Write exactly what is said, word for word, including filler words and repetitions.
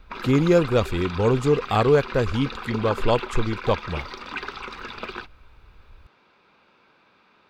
career গ্রাফে বড়জোর আরও একটা হিট কিংবা ফ্লপ ছবির তকমা